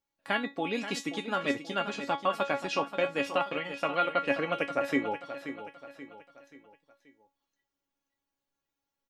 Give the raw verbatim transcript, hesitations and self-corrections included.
κάνει πολύ ελκυστική την Αμερική να πεις ότι θα πάω, θα καθίσω πέντε εφτά χρόνια και θα βγάλω κάποια χρήματα και θα φύγω.